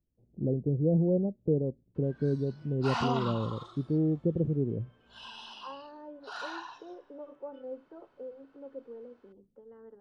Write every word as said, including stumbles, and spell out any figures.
La intensidad es buena, pero creo que yo me iría por el duradero. ¿Y tú qué preferirías? Ay, es que lo correcto es lo que tú elegiste, la verdad.